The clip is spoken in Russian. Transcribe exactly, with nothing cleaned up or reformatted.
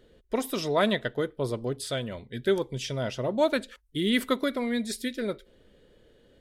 Просто желание какое-то позаботиться о нем. И ты вот начинаешь работать, и в какой-то момент действительно